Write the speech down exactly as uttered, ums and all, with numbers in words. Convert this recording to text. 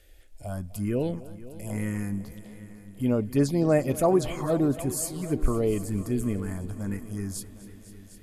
uh, deal. And, you know, Disneyland, it's always harder to see the parades in Disneyland than it is